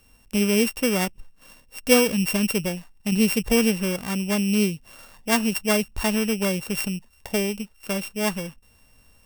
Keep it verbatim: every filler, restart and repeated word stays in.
He raised her up, still insensible, and he supported her on one knee, while his wife pattered away for some cold, fresh water.